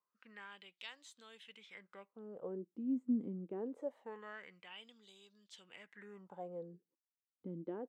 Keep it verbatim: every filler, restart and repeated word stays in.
Gnade ganz neu für dich entdecken und diesen in ganzer Fülle in deinem Leben zum Erblühen bringen. Denn dazu